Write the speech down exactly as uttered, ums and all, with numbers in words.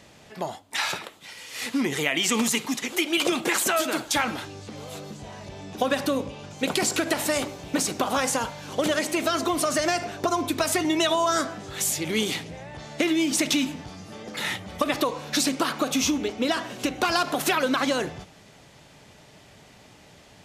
Bon. Mais réalise, on nous écoute des millions de personnes. Tu te calmes. Roberto, mais qu'est-ce que t'as fait? Mais c'est pas vrai ça. On est resté vingt secondes sans émettre pendant que tu passais le numéro un. C'est lui. Et lui, c'est qui? Roberto, je sais pas à quoi tu joues, mais, mais là, t'es pas là pour faire le mariole.